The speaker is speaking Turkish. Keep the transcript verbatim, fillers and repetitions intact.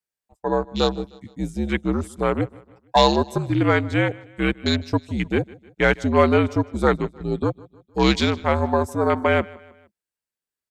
falan filan da izleyince görürsün abi. Anlatım dili bence yönetmenin çok iyiydi. Gerçek olaylara çok güzel dokunuyordu. Oyuncunun performansına ben bayağı